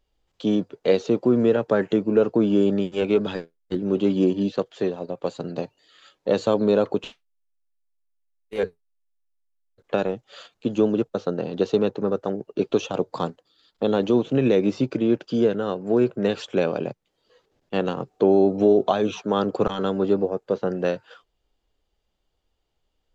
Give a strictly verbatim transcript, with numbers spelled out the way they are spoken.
कि ऐसे कोई मेरा पर्टिकुलर कोई ये नहीं है कि भाई मुझे ये ही सबसे ज्यादा पसंद है। ऐसा मेरा कुछ एक्टर है कि जो मुझे पसंद है। जैसे मैं तुम्हें बताऊं, एक तो शाहरुख खान है ना, जो उसने लेगेसी क्रिएट की है ना, वो एक नेक्स्ट लेवल है है ना। तो वो आयुष्मान खुराना मुझे बहुत पसंद है।